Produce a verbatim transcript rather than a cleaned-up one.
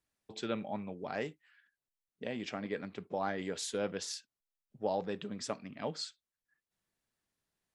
to them on the way. Yeah, you're trying to get them to buy your service while they're doing something else.